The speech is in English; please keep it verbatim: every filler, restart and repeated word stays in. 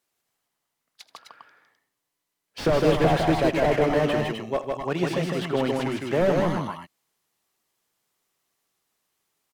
So this past week I tried to imagine, what, what, what do you think was going through their mind